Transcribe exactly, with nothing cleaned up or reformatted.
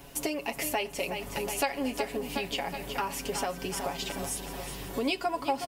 Exciting and certainly different future, ask yourself these questions. When you come across